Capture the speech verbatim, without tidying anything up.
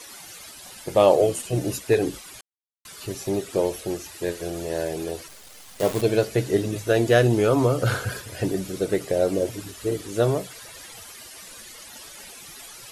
Ben olsun isterim. Kesinlikle olsun isterim yani. Ya bu da biraz pek elimizden gelmiyor ama hani burada pek karar verdiğimiz değiliz ama